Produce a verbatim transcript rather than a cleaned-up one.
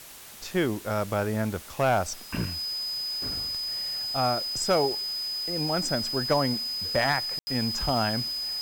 too uh, by the end of class. uh, so in one sense, we're going back in time